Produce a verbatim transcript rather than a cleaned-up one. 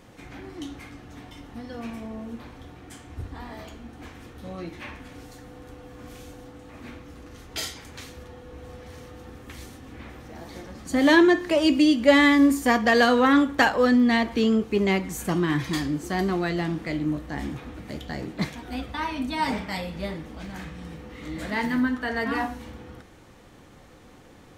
Hello. Hi. Hoy. Salamat kaibigan sa dalawang taon nating pinagsamahan. Sana walang kalimutan. Patay tayo. Patay tayo dyan. Patay tayo dyan. Wala, wala naman talaga. Ah.